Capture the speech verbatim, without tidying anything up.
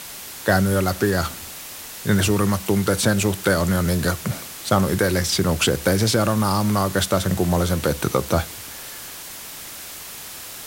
käynyt jo läpi ja, ja ne suurimmat tunteet sen suhteen on jo niin saanut itselle sinuksi. Että ei se seuraavana aamuna oikeastaan sen kummallisempi, että tota,